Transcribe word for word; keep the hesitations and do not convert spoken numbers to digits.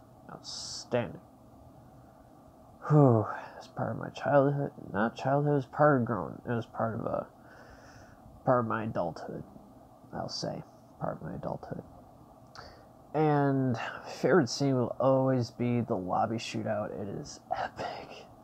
Outstanding. Whew, it's part of my childhood. Not childhood, it was part of growing. It was part of a part of my adulthood, I'll say. Part of my adulthood. And my favorite scene will always be the lobby shootout. It is epic.